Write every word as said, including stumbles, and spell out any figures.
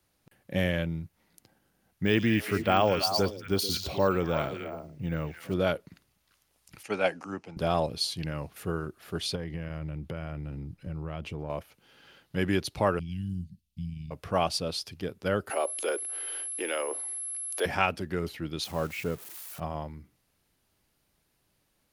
And maybe for Dallas, that this is part of that, you know, for that, for that group in Dallas, you know, for, for Seguin and Ben and, and Radulov, maybe it's part of a process to get their cup that, you know, they had to go through this hardship. Um,